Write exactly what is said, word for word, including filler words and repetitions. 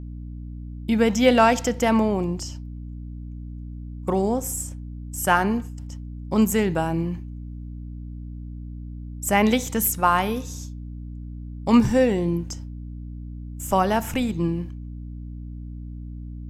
Über dir leuchtet der Mond, groß, sanft und silbern. Sein Licht ist weich, umhüllend, voller Frieden.